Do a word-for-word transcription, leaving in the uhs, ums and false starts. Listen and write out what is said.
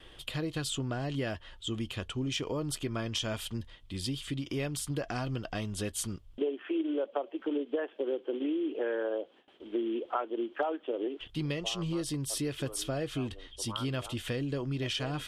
Caritas Somalia sowie katholische Ordensgemeinschaften, die sich für die Ärmsten der Armen einsetzen. They feel particularly desperately, uh Die Menschen hier sind sehr verzweifelt. Sie gehen auf die Felder, um ihre Schafe